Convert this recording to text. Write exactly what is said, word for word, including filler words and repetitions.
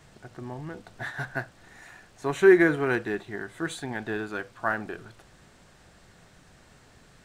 at the moment. So I'll show you guys what I did here. First thing I did is I primed it with